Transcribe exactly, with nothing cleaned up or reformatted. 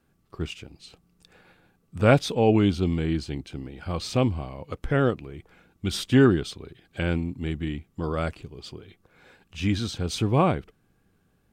Christians. That's always amazing to me, how somehow, apparently, mysteriously, and maybe miraculously, Jesus has survived.